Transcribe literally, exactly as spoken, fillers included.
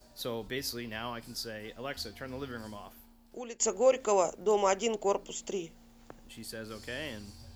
So basically now I can say, Alexa, turn the living room off. Улица Горького, дом один, корпус три. She says okay, and